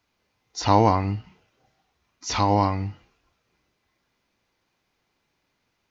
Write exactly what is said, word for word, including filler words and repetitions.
曹昂，曹昂